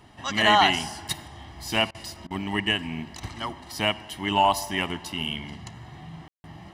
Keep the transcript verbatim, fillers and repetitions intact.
Look Maybe. At us. Except when we didn't. Nope. Except we lost the other team.